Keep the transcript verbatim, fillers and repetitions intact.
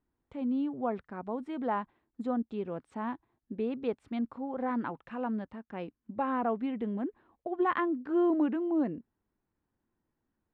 थांनाय वर्ल्ड कापआव जेब्ला जन्टी र'ड्सआ बे बेट्समेनखौ रान आउट खालामनो थाखाय बाराव बिरदोंमोन अब्ला आं गोमोदोंमोन।